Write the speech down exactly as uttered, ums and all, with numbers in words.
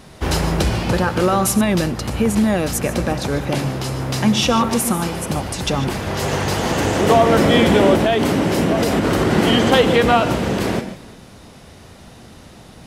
But at the last moment, his nerves get the better of him, and Sharp decides not to jump. We've got a refusal, okay? You just take him up.